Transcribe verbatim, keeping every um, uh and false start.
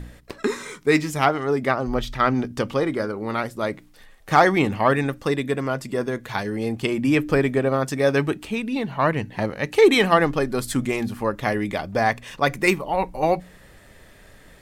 they just haven't really gotten much time to, to play together. When I like Kyrie and Harden have played a good amount together. Kyrie and K D have played a good amount together. But K D and Harden haven't. K D and Harden played those two games before Kyrie got back. Like they've all all